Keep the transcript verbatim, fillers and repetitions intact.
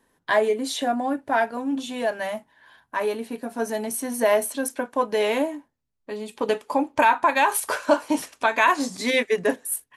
Aí eles chamam e pagam um dia, né? Aí ele fica fazendo esses extras pra poder a gente poder comprar, pagar as coisas, pagar as dívidas.